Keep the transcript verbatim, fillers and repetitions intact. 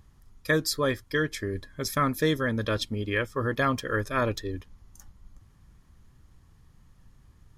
Kout's wife Gertrude has found favor in the Dutch media for her down-to-earth attitude.